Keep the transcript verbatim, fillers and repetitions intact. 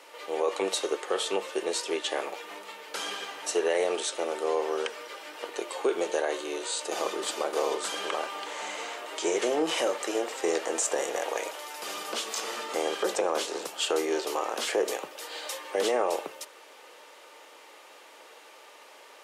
and welcome to the Personal Fitness three channel. Today I'm just going to go over the equipment that I use to help reach my goals in my getting healthy and fit and staying that way. And the first thing I like to show you is my treadmill. Right now